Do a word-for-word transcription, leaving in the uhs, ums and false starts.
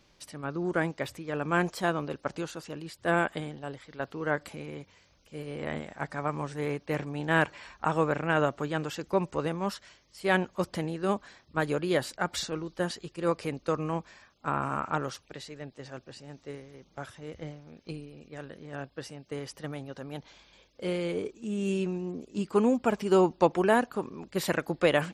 Extremadura, en Castilla-La Mancha, donde el Partido Socialista, en la legislatura que, que eh, acabamos de terminar, ha gobernado apoyándose con Podemos, se han obtenido mayorías absolutas y creo que en torno a, a los presidentes, al presidente Paje eh, y, y, al, y al presidente extremeño también. Eh, y, y con un Partido Popular que se recupera